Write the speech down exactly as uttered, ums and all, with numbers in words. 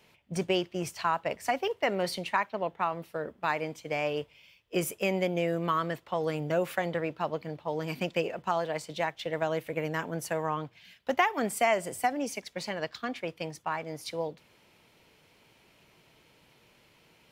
debate these topics. I think the most intractable problem for Biden today is in the new Monmouth polling, no friend to Republican polling. I think they apologize to Jack Ciattarelli for getting that one so wrong. But that one says that seventy-six percent of the country thinks Biden's too old